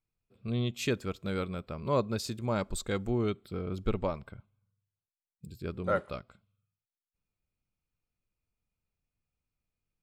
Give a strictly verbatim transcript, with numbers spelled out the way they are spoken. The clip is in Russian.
ну не четверть, наверное, там, ну одна седьмая пускай будет э, Сбербанка. Я думаю, так. так.